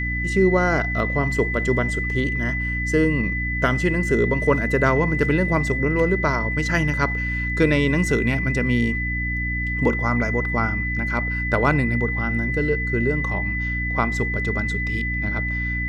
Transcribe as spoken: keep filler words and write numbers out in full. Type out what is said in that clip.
ที่ชื่อว่าความสุขปัจจุบันสุทธินะซึ่งตามชื่อหนังสือบางคนอาจจะเดาว่ามันจะเป็นเรื่องความสุขล้วนๆหรือเปล่าไม่ใช่นะครับคือในหนังสือเนี่ยมันจะมีบทความหลายบทความนะครับแต่ว่าหนึ่งในบทความนั้นก็คือเรื่องของความสุขปัจจุบันสุทธินะครับ